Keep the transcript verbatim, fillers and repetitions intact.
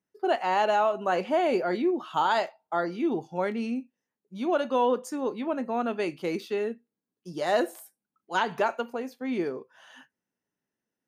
Put an ad out and like, "Hey, are you hot? Are you horny? You wanna go to you wanna go on a vacation? Yes? Well, I got the place for you."